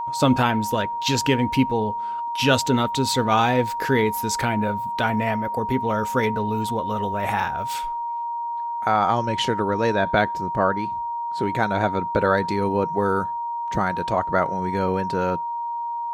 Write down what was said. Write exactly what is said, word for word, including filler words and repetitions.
Sometimes like just giving people just enough to survive creates this kind of dynamic where people are afraid to lose what little they have. Uh, I'll make sure to relay that back to the party so we kind of have a better idea of what we're trying to talk about when we go into